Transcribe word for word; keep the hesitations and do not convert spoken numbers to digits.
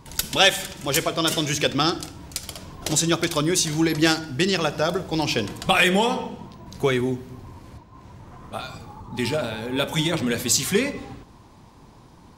Bref, moi j'ai pas le temps d'attendre jusqu'à demain. Monseigneur Pétronius, si vous voulez bien bénir la table, qu'on enchaîne. Bah et moi? Quoi et vous? Bah, déjà, la prière, je me la fais siffler.